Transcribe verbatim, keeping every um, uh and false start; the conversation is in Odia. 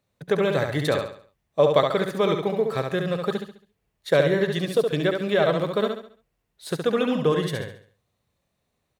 ଯେତେବେଳେ ରାଗିଯାଅ ଆଉ ପାଖରେ ଥିବା ଲୋକଙ୍କୁ ଖାତିର ନକରି ଚାରିଆଡ଼େ ଜିନିଷ ଫିଙ୍ଗାଫିଙ୍ଗି ଆରମ୍ଭ କର, ସେତେବେଳେ ମୁଁ ଡରିଯାଏ।